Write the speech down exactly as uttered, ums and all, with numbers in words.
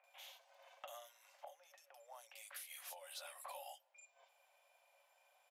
Um, only did the one gig for you, far as I recall.